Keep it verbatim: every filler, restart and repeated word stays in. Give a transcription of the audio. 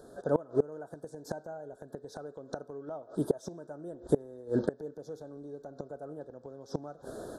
Pero bueno, yo creo que la gente sensata y la gente que sabe contar por un lado y que asume también que el P P y el P S O E se han hundido tanto en Cataluña que no podemos sumar,